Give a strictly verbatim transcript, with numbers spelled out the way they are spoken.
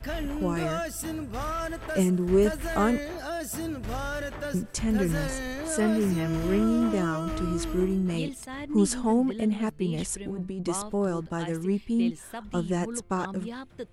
choir, and with unending tenderness, sending them ringing down to his brooding mate, whose home and happiness would be despoiled by the reaping of that spot of